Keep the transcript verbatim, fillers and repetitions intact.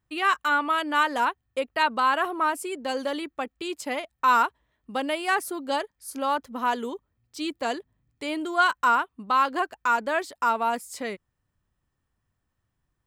बनैया आमा नाला एकटा बारहमासी दलदली पट्टी छै आ बनैया सुग्गर, स्लॉथ भालू, चीतल, तेन्दुआ आ बाघक आदर्श आवास छै।